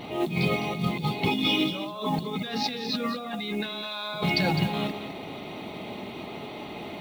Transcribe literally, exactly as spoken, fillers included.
All good that she's running after.